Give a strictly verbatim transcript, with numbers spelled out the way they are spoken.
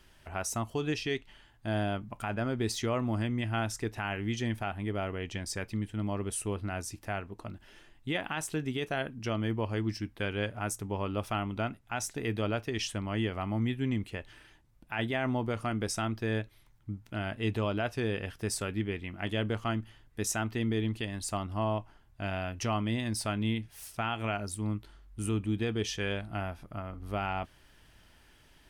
هستن. خودش یک قدم بسیار مهمی هست که ترویج این فرهنگ برابری جنسیتی میتونه ما رو به صلح نزدیکتر بکنه. یه اصل دیگه در جامعه بهایی وجود داره، اصل بهاءالله فرمودن اصل عدالت اجتماعیه و ما میدونیم که اگر ما بخوایم به سمت عدالت اقتصادی بریم، اگر بخوایم به سمت این بریم که انسان‌ها، جامعه انسانی فقر از اون زدوده بشه و